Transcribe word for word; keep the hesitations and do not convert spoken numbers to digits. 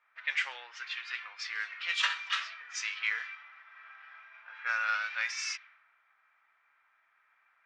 controls the two signals here in the kitchen, as you can see here. I've got a nice